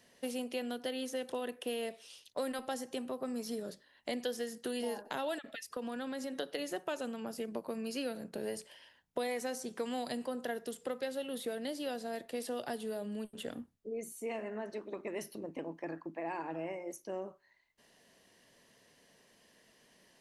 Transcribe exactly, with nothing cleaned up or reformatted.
estoy sintiendo triste porque hoy no pasé tiempo con mis hijos. Entonces tú dices, Claro. ah, bueno, pues como no me siento triste pasando más tiempo con mis hijos. Entonces puedes así como encontrar tus propias soluciones y vas a ver que eso ayuda mucho. Y sí, además yo creo que de esto me tengo que recuperar, ¿eh? Esto